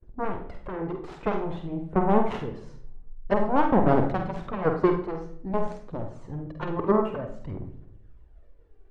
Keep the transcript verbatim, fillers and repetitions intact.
might find it strangely ferocious. At another note, he describes it as listless and uninteresting.